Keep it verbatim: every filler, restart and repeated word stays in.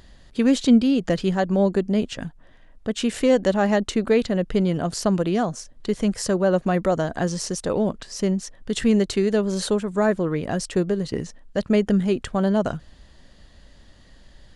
He wished indeed that he had more good nature, but she feared that I had too great an opinion of somebody else to think so well of my brother as a sister ought, since between the two there was a sort of rivalry as to abilities that made them hate one another.